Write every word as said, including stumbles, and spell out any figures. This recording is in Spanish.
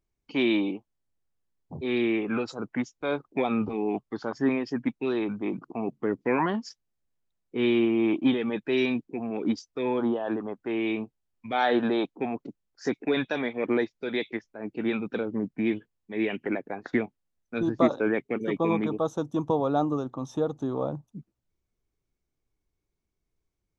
que eh, los artistas cuando pues hacen ese tipo de, de como performance eh, y le meten como historia, le meten baile, como que se cuenta mejor la historia que están queriendo transmitir mediante la canción. No Sí, sé si pa- estás de acuerdo ahí supongo que conmigo. pasa el tiempo volando del concierto igual.